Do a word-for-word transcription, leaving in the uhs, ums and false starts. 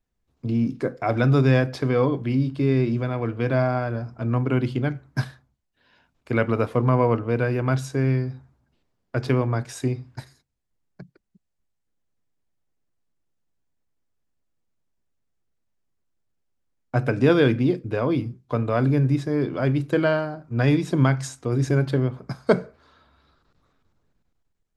Y ca- hablando de H B O, vi que iban a volver a- al nombre original, que la plataforma va a volver a llamarse H B O Max, sí. Hasta el día de hoy, día, de hoy, cuando alguien dice, ay, ¿viste la...? Nadie dice Max, todos dicen H B O.